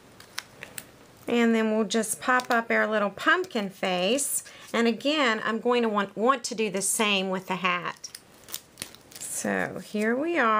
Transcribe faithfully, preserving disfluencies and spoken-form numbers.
And then we'll just pop up our little pumpkin face. And again, I'm going to want, want to do the same with the hat. So here we are.